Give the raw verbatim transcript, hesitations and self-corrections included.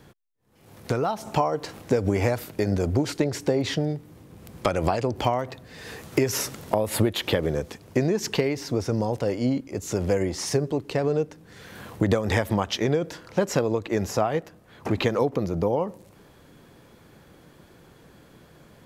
The last part that we have in the boosting station, but a vital part, is our switch cabinet. In this case, with the Malta E, it's a very simple cabinet. We don't have much in it. Let's have a look inside. We can open the door.